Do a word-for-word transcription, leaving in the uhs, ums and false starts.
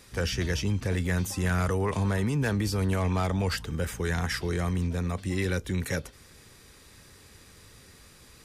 mesterséges intelligenciáról, amely minden bizonnyal már most befolyásolja a mindennapi életünket.